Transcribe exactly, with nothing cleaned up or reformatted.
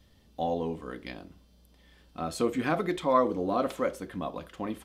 all over again. Uh, so if you have a guitar with a lot of frets that come up, like twenty-four